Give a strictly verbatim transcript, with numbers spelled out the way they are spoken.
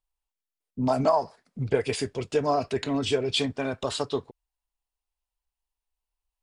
Ma no, perché se portiamo la tecnologia recente nel passato